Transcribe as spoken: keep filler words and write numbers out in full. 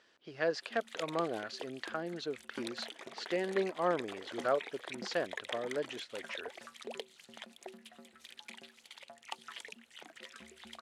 He has kept among us in times of peace standing armies without the consent of our legislature.